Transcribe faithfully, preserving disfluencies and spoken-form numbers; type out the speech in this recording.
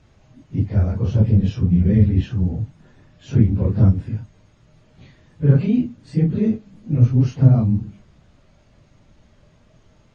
y cada cosa tiene su nivel y su, su importancia. Pero aquí siempre nos gusta